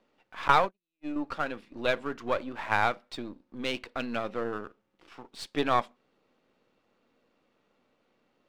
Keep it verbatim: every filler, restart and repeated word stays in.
how do you kind of leverage what you have to make another pr- spin-off